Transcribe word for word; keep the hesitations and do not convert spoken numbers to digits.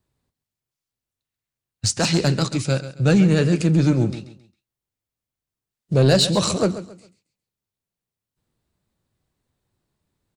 أستحي أن أقف بين يديك بذنوبي، بلاش مخرج